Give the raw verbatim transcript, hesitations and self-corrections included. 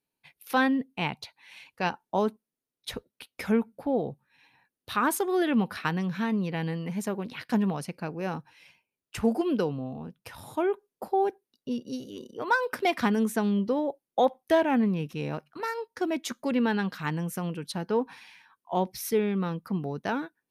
fun at. 그러니까 어 저 결코 possible를 뭐 가능한이라는 해석은 약간 좀 어색하고요. 조금도 뭐 결코 이 이 요만큼의 가능성도 없다라는 얘기예요. 요만큼의 쥐꼬리만한 가능성조차도 없을 만큼 뭐다?